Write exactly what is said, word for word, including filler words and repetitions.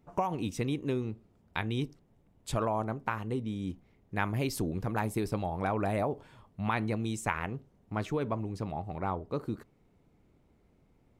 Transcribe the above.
กล้องอีกชนิดนึงอันนี้ชะลอน้ำตาลได้ดีนำให้สูงทำลายเซลล์สมองแล้วแล้วมันยังมีสารมาช่วยบำรุงสมองของเราก็คือ